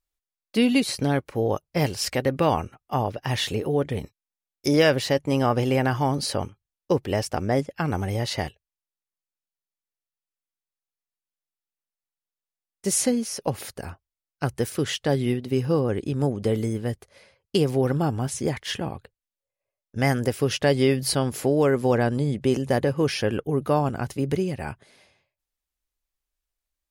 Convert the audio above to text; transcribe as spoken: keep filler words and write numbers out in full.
Du lyssnar på Älskade barn av Ashley Audrin. I översättning av Helena Hansson. Uppläst av mig, Anna-Maria Kjell. Det sägs ofta att det första ljud vi hör i moderlivet är vår mammas hjärtslag. Men det första ljud som får våra nybildade hörselorgan att vibrera